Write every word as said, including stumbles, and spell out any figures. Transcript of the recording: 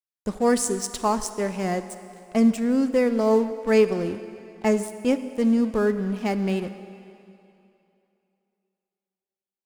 The horses tossed their heads and drew their load bravely, as if the new burden had made it